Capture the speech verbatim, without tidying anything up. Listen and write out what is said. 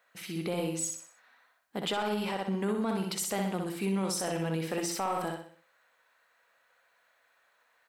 a few days. Ajayi had no money to spend on the funeral ceremony for his father.